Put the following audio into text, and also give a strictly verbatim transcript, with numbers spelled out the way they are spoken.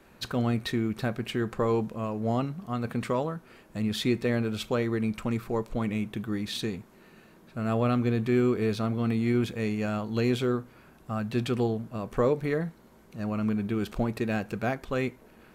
It's going to temperature probe uh, one on the controller, and you see it there in the display reading twenty-four point eight degrees C. So now what I'm going to do is I'm going to use a uh, laser uh, digital uh, probe here, and what I'm going to do is point it at the back plate,